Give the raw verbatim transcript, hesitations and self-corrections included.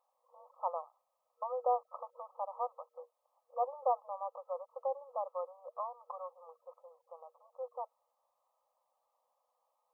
این سلام، امید است خوب و سرحال باشید. در این برنامه گزارش داریم درباره آن گروه موسیقی سنتی که